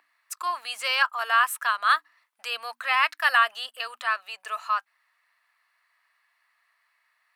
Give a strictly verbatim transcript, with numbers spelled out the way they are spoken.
को विजय अलास्कामा डेमोक्र्याटका लागि एउटा विद्रोह